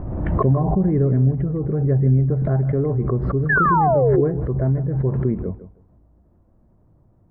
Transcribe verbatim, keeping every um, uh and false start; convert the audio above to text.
Como ha ocurrido en muchos otros yacimientos arqueológicos, su descubrimiento fue totalmente fortuito.